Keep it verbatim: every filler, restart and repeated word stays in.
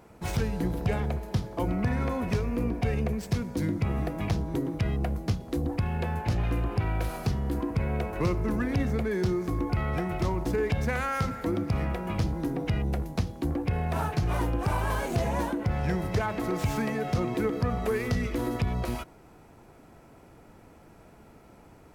Say you've got a million things to do, but the reason is you don't take time for you. Oh, oh, oh, yeah. You've got to see it a different way.